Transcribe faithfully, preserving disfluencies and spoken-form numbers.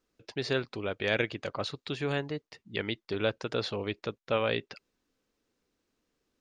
Võtmisel tuleb järgida kasutusjuhendit ja mitte ületada soovitatavaid